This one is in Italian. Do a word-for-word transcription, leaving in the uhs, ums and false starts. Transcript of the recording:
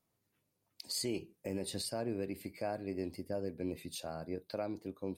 Sì, è necessario verificare l'identità del beneficiario tramite il configurare